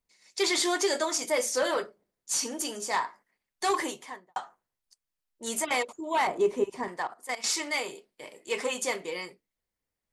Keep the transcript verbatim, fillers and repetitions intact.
就是说这个东西在所有情景下都可以看到，你在户外也可以看到，在室内也也可以见别人